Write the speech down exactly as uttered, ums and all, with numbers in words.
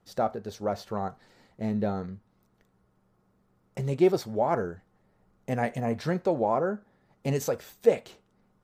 stopped at this restaurant, and um, and they gave us water, and I and I drink the water, and it's like thick,